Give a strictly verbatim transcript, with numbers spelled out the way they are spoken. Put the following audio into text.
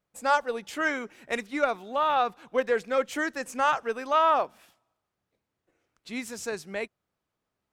it's not really true. And if you have love where there's no truth, it's not really love. Jesus says, make